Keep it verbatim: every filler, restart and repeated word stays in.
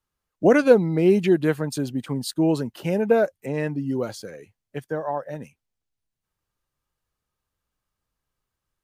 What are the major differences between schools in Canada and the U S A, if there are any?